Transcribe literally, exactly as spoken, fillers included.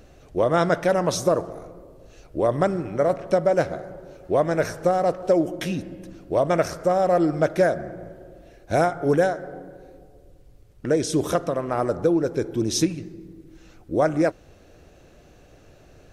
ومهما كان مصدرها ومن رتب لها ومن اختار التوقيت ومن اختار المكان، هؤلاء ليسوا خطرا على الدولة التونسية. وليط